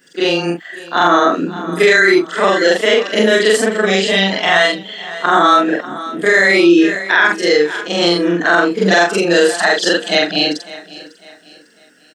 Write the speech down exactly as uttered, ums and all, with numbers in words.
being um, very prolific in their disinformation and um, very active in um, conducting those types of campaigns.